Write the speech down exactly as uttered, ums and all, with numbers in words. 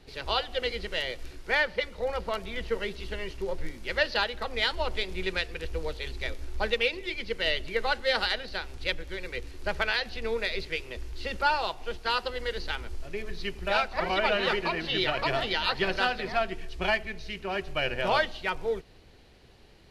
Hold dem ikke tilbage. Hvad er fem kroner for en lille turist i sådan en stor by? Ja, vel, så har de kommet nærmere den lille mand med det store selskab. Hold dem endelig ikke tilbage. De kan godt være her alle sammen til at begynde med. Der falder altid nogen af i svingene. Sid bare op, så starter vi med det samme. Og det vil sige plads. Ja, kom til mig, kom til jer, kom til jer. Ja, så er det, så er det. Sprechen Sie Deutsch, meine Herren. Deutsch, jawohl.